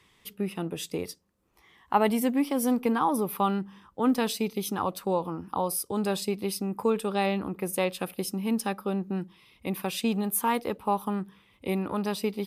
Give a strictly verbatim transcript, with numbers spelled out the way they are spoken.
Büchern besteht. Aber diese Bücher sind genauso von unterschiedlichen Autoren, aus unterschiedlichen kulturellen und gesellschaftlichen Hintergründen, in verschiedenen Zeitepochen, in unterschiedlichen